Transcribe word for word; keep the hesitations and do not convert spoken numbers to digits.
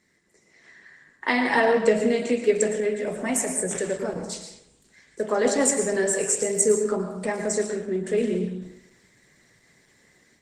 And I would definitely give the credit of my success to the college. The college has given us extensive campus recruitment training,